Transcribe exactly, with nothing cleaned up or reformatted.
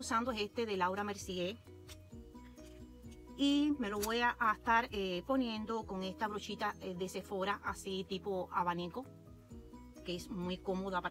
usando este de Laura Mercier y me lo voy a, a estar eh, poniendo con esta brochita eh, de Sephora así tipo abanico, que es muy cómoda para